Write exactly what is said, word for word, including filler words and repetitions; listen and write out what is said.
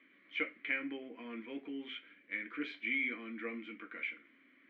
Chuck Campbell on vocals, and Chris G on drums and percussion.